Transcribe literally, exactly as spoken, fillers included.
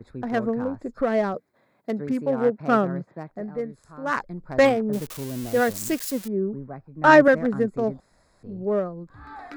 which we I have only to cry out, and people will come, and then slap, bang, the there are six of you. I represent the world.